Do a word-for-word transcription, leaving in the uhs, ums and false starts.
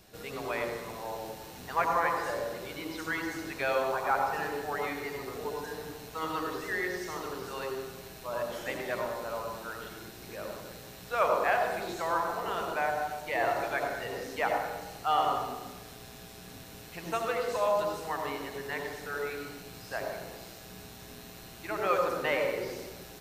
being away from the world. And like Brian said, if you need some reasons to go, I got ten for you in the bulletin. Some of them are serious, some of them are silly, but maybe that'll, that'll encourage you to go. So, as we start, I want to back, yeah, let's go back to this. Yeah. Um, can somebody solve this for me in the next thirty seconds? You don't know it's a maze.